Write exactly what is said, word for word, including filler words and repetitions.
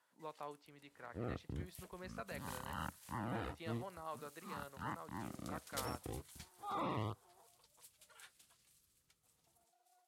lotar o time de craque, né? A gente viu isso no começo da década, né? Tinha Ronaldo, Adriano, Ronaldinho, Kaká.